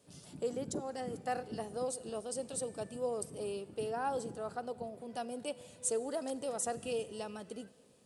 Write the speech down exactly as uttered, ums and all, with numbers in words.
El hecho ahora de estar las dos, los dos centros educativos eh, pegados y trabajando conjuntamente seguramente va a hacer que la matrícula